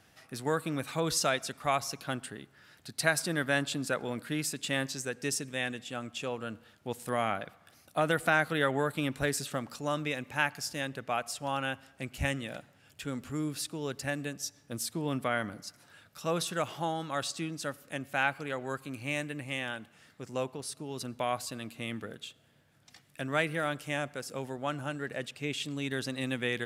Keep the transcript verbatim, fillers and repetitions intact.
is working with host sites across the country to test interventions that will increase the chances that disadvantaged young children will thrive. Other faculty are working in places from Colombia and Pakistan to Botswana and Kenya to improve school attendance and school environments. Closer to home, our students are, and faculty are working hand in hand with local schools in Boston and Cambridge. And right here on campus, over one hundred education leaders and innovators